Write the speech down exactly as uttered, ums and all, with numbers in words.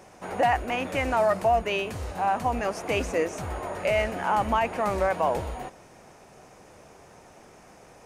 that maintain our body uh, homeostasis in a microinverable.